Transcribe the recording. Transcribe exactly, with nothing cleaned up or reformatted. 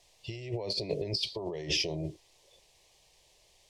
He was an inspiration